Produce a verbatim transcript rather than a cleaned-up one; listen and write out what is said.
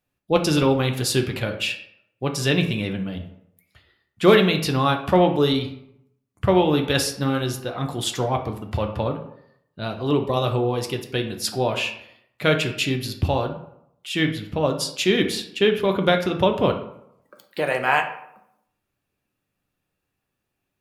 What does it all mean for Supercoach? What does anything even mean? Joining me tonight, probably probably best known as the Uncle Stripe of the Pod Pod, uh, the little brother who always gets beaten at squash, coach of Tubes' Pod, Tubes' Pods, Tubes. Tubes, welcome back to the Pod Pod. G'day, Matt.